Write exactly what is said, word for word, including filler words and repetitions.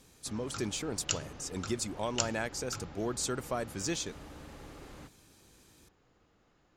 most insurance plans and gives you online access to board-certified physicians.